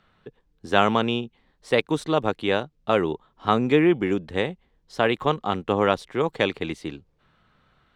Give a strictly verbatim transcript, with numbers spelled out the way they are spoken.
Germany, Czechoslovakia আৰু হাংগেৰীৰ বিৰুদ্ধে চাৰিখন আন্তঃৰাষ্ট্ৰীয় খেল খেলিছিল।